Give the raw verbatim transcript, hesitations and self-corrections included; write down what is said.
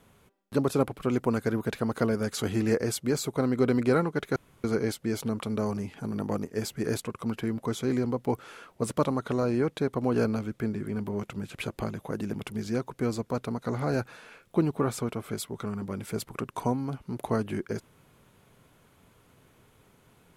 Jambo tena popote ulipo na karibu katika makala ya Kiswahili ya S B S. Uko na Migode Migerano katika za S B S na mtandaoni anwani ambao ni s b s dot com dot a u kwa Kiswahili, ambapo wazapata makala yote pamoja na vipindi vingine ambavyo tumechapisha pale kwa ajili ya matumizi yako. Pia wazapata makala haya kwenye ukurasa wetu wa Facebook anwani ambao ni facebook dot com mkwaju